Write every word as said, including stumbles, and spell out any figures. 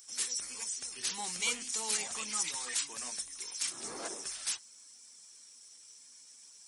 Momento económico.